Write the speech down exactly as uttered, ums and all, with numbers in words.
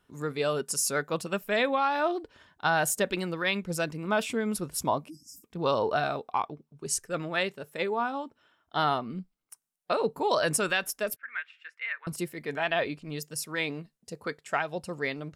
reveal it's a circle to the Feywild. Uh, stepping in the ring, presenting the mushrooms with a small gift will uh, whisk them away to the Feywild. Um, oh, cool. And so that's that's pretty much just it. Once you figure that out, you can use this ring to quick travel to random